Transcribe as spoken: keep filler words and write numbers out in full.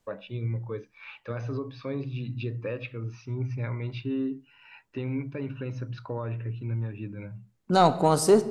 latim, alguma coisa. Então essas opções de, dietéticas, assim, realmente tem muita influência psicológica aqui na minha vida, né? Não, com certeza.